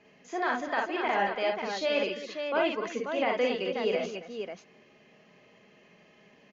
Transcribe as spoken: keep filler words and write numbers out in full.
sõna seda pidevalt ei afišeeriks, vaibuksid kired õige kiiresti.